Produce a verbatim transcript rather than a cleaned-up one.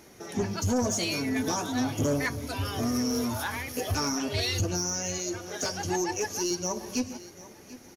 คุณพ่อสนั่นบ้านหนองตรงทนายจันทูลเอฟซีน้องกิ๊บ